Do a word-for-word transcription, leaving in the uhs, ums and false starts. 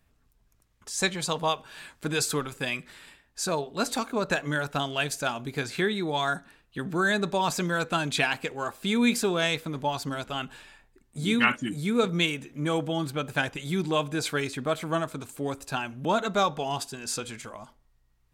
to set yourself up for this sort of thing. So let's talk about that marathon lifestyle, because here you are, you're wearing the Boston Marathon jacket. We're a few weeks away from the Boston Marathon. You you have made no bones about the fact that you love this race. You're about to run it for the fourth time. What about Boston is such a draw?